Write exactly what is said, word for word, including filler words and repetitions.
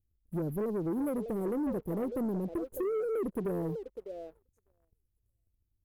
எவ்வளவு வெயில் அடித்தாலும் இந்த கடல் தண்ணி மட்டும் சில்லுன்னு இருக்குது.